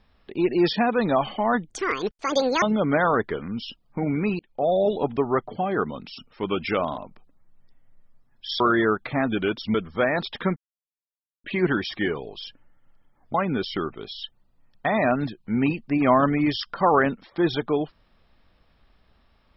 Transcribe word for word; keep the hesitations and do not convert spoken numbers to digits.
It is having a hard time finding young Americans who meet all of the requirements for the job. Superior candidates with advanced computer skills, line the service, and meet the Army's current physical